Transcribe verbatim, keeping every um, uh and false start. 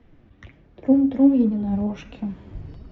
трум трум единорожки